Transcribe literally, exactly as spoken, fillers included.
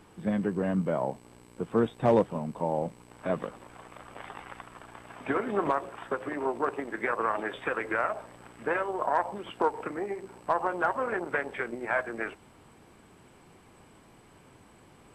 Xander Graham Bell, the first telephone call ever. During the months that we were working together on his telegraph, Bell often spoke to me of another invention he had in his